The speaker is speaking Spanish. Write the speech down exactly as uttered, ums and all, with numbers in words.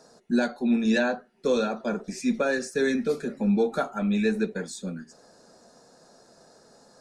La comunidad toda participa de este evento que convoca a miles de personas.